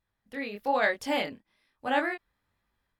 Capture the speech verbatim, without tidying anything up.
three, four, ten, whatever.